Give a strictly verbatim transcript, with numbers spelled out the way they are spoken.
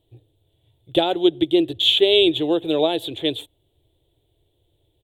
God would begin to change and work in their lives and transform.